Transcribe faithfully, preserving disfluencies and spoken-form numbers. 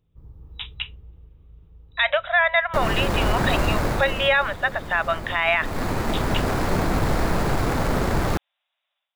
A duk ranar Maulidi mukan yi kwalliya mu saka sabon kaya.